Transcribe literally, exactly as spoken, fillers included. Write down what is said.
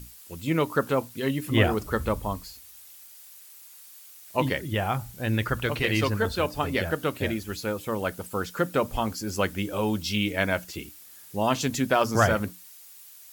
Well, do you know crypto? Are you familiar yeah. with CryptoPunks? Okay. Yeah, and the CryptoKitties. Okay, so CryptoPunks, yeah, yeah, CryptoKitties yeah. were sort of like the first. CryptoPunks is like the O G N F T, launched in two thousand seven. Right.